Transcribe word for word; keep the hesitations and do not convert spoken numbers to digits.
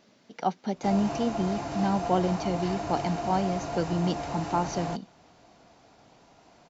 Week of paternity leave, now voluntary for employers, will be made compulsory.